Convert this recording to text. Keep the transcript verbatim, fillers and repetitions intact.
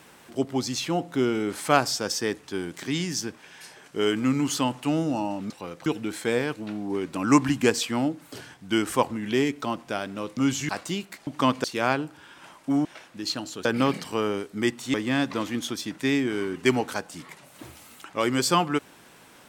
Proposition que face à cette crise, euh, nous nous sentons en pur de fer ou dans l'obligation de formuler quant à notre mesure pratique ou quant à sociale ou des sciences sociales, à notre métier dans une société euh, démocratique. Alors il me semble